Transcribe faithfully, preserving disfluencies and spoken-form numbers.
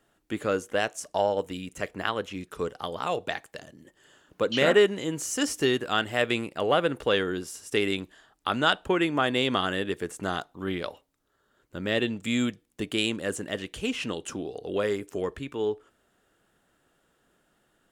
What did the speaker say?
because that's all the technology could allow back then. But sure. Madden insisted on having eleven players, stating, "I'm not putting my name on it if it's not real." Now, Madden viewed the game as an educational tool, a way for people